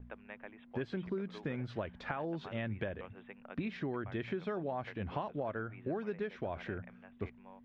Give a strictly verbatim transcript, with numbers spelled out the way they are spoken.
This includes things like towels and bedding. Be sure dishes are washed in hot water or the dishwasher before